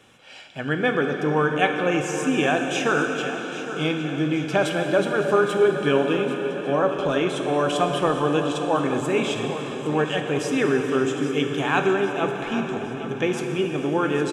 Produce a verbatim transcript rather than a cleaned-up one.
And remember that the word ecclesia, church, in the New Testament doesn't refer to a building or a place or some sort of religious organization. The word ecclesia refers to a gathering of people. The basic meaning of the word is